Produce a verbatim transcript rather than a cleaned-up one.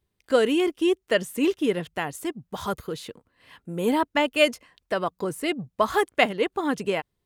Courier کی ترسیل کی رفتار سے بہت خوش ہوں۔ میرا پیکیج توقع سے بہت پہلے پہنچ گیا!